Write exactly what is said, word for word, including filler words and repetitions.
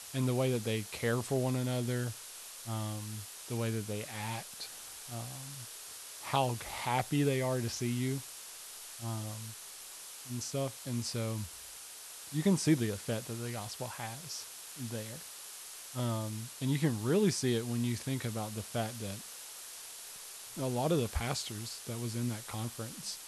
and the way that they care for one another, um, the way that they act, um, how happy they are to see you, um, and stuff. And so you can see the effect that the gospel has there. Um, and you can really see it when you think about the fact that a lot of the pastors that was in that conference